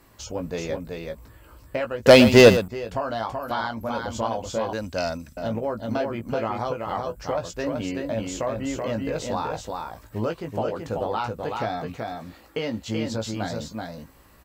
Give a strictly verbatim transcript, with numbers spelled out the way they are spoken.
one day, one day, everything did, did turn out turn fine when it was all said and done. And Lord, and may we put our hope, our trust in you, and serve you in this life, looking forward to the life to come. In Jesus' name.